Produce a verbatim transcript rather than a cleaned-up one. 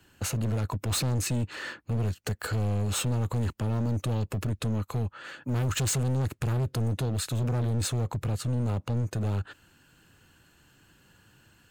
sa dívali ako poslanci, dobre, tak uh, sú na rokovaniach parlamentu, ale popri tom ako majú čas sa venovať práve tomuto, lebo si to zobrali oni svoju ako pracovnú náplň, teda